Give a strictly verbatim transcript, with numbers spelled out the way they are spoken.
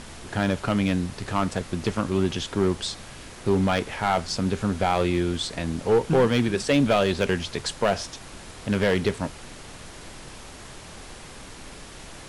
kind of coming into contact with different religious groups who might have some different values, and or, or maybe the same values that are just expressed in a very different